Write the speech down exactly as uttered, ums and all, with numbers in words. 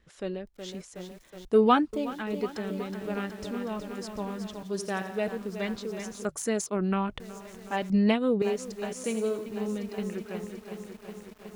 Philip, she said, the one thing I determined when I threw out the sponge was that whether the venture was a success or not, I'd never waste a single moment in regret.